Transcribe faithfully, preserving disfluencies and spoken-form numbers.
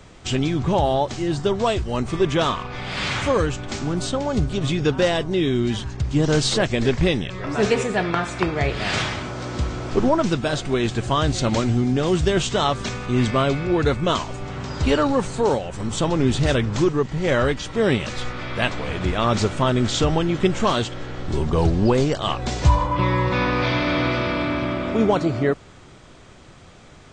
The person you call is the right one for the job. First, when someone gives you the bad news, get a second opinion. So this is a must-do right now. But one of the best ways to find someone who knows their stuff is by word of mouth. Get a referral from someone who's had a good repair experience. That way, the odds of finding someone you can trust will go way up. We want to hear